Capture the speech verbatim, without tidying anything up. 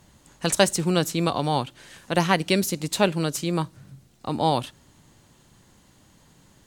halvtreds til hundrede timer om året. Og der har de gennemsnitligt tolv hundrede timer om året